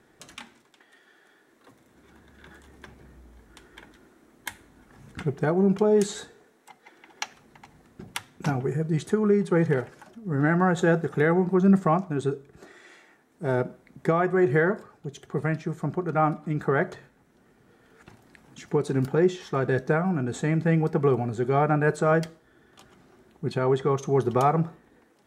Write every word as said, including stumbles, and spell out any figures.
Clip that one in place. Now we have these two leads right here. Remember I said the clear one goes in the front. There's a uh, guide right here which prevents you from putting it on incorrect. She puts it in place, slide that down, and the same thing with the blue one. There's a guide on that side which always goes towards the bottom.